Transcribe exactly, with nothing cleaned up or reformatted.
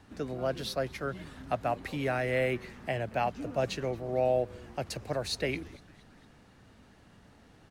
to the legislature about P I A and about the budget overall uh, to put our state